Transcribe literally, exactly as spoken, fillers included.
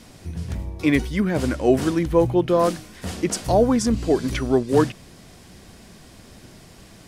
And if you have an overly vocal dog, it's always important to reward